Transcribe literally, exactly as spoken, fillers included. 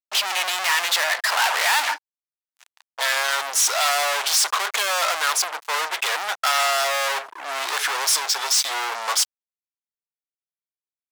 community manager at Calabria. And uh, just a quick uh, announcement before we begin. Uh, we, if you're listening to this, you must